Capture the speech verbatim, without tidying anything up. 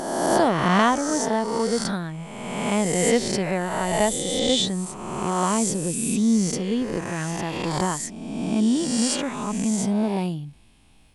So the matter was left for the time, and as if to verify Beth's suspicions, Eliza was seen to leave the grounds after dusk and meet Mister Hopkins in the lane.